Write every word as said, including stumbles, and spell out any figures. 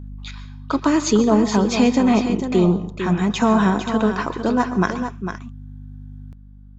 個巴士佬手車真係唔掂，行下坐下坐到頭都甩埋